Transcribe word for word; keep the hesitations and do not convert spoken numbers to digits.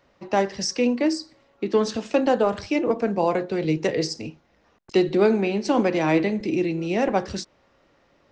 tyd geskenk is, het ons gevind dat daar geen openbare toilette is nie. Dit dwing mense om by die heiding te urineer wat